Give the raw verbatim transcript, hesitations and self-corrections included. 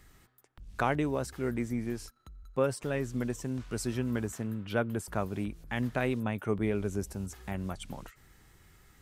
cardiovascular diseases, personalized medicine, precision medicine, drug discovery, antimicrobial resistance, and much more.